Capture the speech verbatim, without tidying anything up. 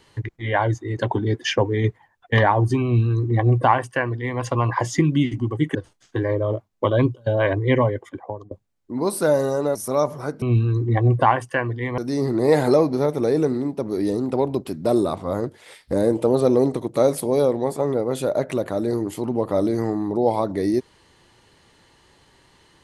ايه عايز ايه تاكل ايه تشرب ايه, إيه عاوزين. يعني انت عايز تعمل ايه مثلا حاسين بيه بيبقى فيه كده في العيله ولا, ولا انت يعني ايه رايك في الحوار ده؟ بص يعني انا الصراحه في الحته أمم، يعني انت عايز تعمل ايه مثلا؟ دي ان هي حلاوه بتاعت العيله ان انت ب... يعني انت برضو بتتدلع فاهم. يعني انت مثلا لو انت كنت عيل صغير مثلا يا باشا اكلك عليهم شربك عليهم روحك جاي